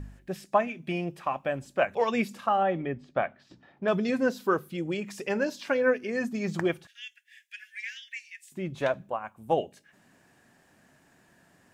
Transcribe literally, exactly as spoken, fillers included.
despite being top-end spec, or at least high mid-specs. Now, I've been using this for a few weeks, and this trainer is the Zwift Hub, but in reality, it's the Jet Black Volt.